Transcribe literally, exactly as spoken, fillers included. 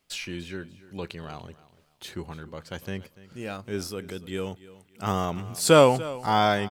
shoes, you're looking around like two hundred bucks, I think. Yeah, is a good deal. Um, so I